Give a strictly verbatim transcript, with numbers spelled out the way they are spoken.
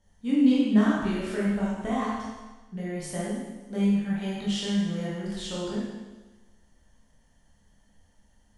"You need not be afraid about that," Mary said, laying her hand assuringly on Ruth's shoulder.